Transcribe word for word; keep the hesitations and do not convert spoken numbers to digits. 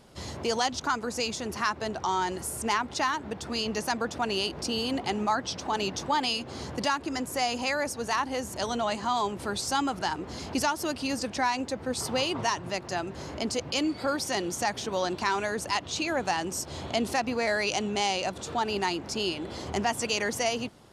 The alleged conversations happened on Snapchat between December twenty eighteen and March twenty twenty. The documents say Harris was at his Illinois home for some of them. He's also accused of trying to persuade that victim into in-person sexual encounters at cheer events in February and May of twenty nineteen. Investigators say he